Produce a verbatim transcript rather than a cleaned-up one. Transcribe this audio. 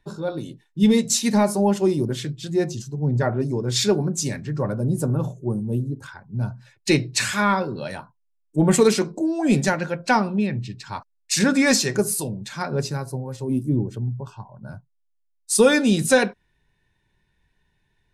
合理，因为其他综合收益有的是直接挤出的公允价值，有的是我们减值转来的，你怎么能混为一谈呢？这差额呀，我们说的是公允价值和账面之差，直接写个总差额其他综合收益又有什么不好呢？所以你在